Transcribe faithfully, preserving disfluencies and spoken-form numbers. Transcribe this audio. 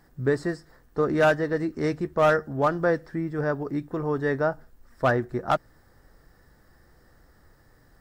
Basis, तो ये आ जाएगा जी ए की पावर वन बाई थ्री जो है वो इक्वल हो जाएगा फाइव के। अब